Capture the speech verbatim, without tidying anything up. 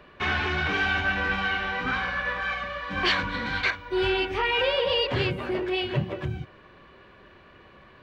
ये घड़ी जिसमें